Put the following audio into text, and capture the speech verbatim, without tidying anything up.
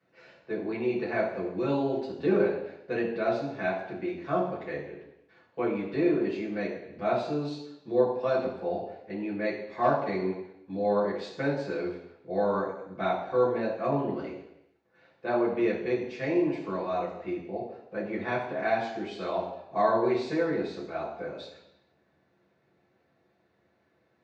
that we need to have the will to do it, but it doesn't have to be complicated. What you do is you make buses more plentiful and you make parking more expensive or by permit only. That would be a big change for a lot of people, but you have to ask yourself, are we serious about this?